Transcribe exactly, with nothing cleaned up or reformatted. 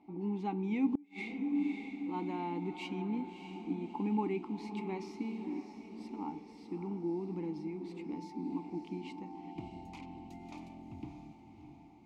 alguns amigos lá da, do time e comemorei como se tivesse, sei lá, sido um gol do Brasil, se tivesse uma conquista.